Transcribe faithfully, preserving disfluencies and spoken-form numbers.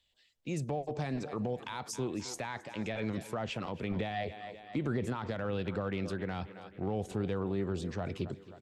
These bullpens are both absolutely stacked, and getting them fresh on opening day. Bieber gets knocked out early. The Guardians are going to roll through their relievers and try to keep it